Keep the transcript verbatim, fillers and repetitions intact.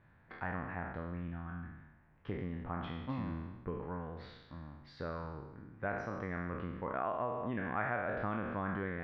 I don't have to lean on kicking and punching to mm. book roles. Mm. So that's something I'm looking for. I'll, I'll, you know, I have a ton of fun doing it.